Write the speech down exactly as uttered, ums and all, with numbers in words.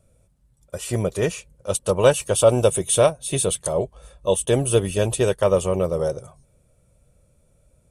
Així mateix, estableix que s'han de fixar, si s'escau, els temps de vigència de cada zona de veda.